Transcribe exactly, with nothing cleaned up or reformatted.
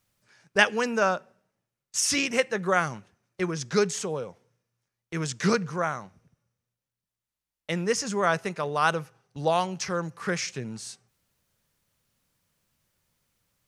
that when the seed hit the ground, it was good soil. It was good ground. And this is where I think a lot of long-term Christians